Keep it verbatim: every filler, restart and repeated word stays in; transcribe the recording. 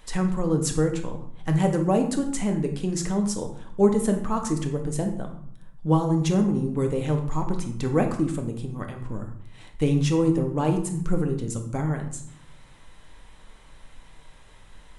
temporal and spiritual, and had the right to attend the king's council or to send proxies to represent them. While in Germany, where they held property directly from the king or emperor, they enjoyed the rights and privileges of barons.